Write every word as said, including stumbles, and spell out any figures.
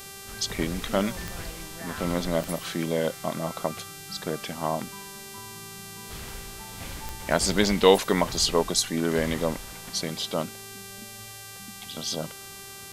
uns killen können. Und dafür müssen wir einfach noch viele Nahkampf-Skelette haben. Ja, es ist ein bisschen doof gemacht, dass Rockets viel weniger sind dann. Deshalb.